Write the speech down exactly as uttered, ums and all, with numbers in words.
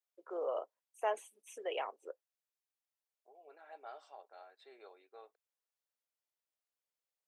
一个三四次的样子。哦，那还蛮好的，这有一个